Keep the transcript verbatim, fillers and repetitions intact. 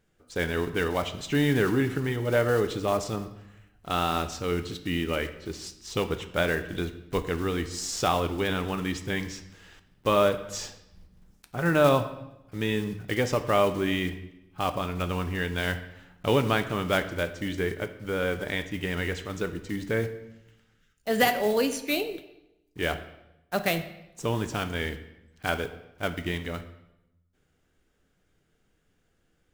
saying they were, they were watching the stream, they were rooting for me or whatever, which is awesome. Uh, so it would just be like just so much better to just book a really solid win on one of these things. But I don't know. I mean, I guess I'll probably hop on another one here and there. I wouldn't mind coming back to that Tuesday. Uh, the the Ante game, I guess, runs every Tuesday. Is that always streamed? Yeah. Okay. It's the only time they have it, have the game going.